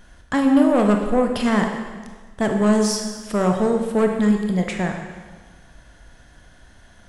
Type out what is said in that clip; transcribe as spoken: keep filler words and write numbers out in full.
I know of a poor cat that was for a whole fortnight in a trap.